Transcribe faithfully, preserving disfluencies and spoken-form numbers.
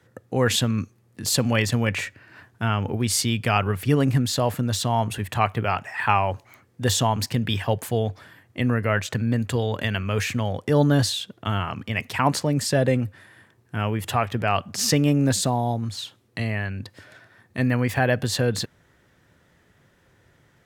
or some some ways in which um, we see God revealing himself in the Psalms. We've talked about how the Psalms can be helpful in regards to mental and emotional illness um, in a counseling setting. Uh, we've talked about singing the Psalms, and and then we've had episodes